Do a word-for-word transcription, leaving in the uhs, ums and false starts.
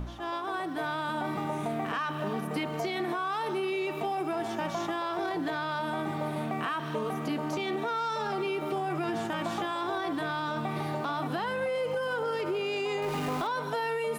Apples dipped in honey for Rosh Hashanah. Apples dipped in honey for Rosh Hashanah. A very good year, a very